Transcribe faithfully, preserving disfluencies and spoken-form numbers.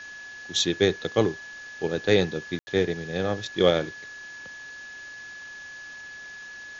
kus ei peeta kalu, pole täiendav filtreerimine enamasti vajalik.